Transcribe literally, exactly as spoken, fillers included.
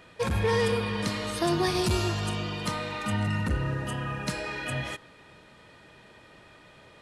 away.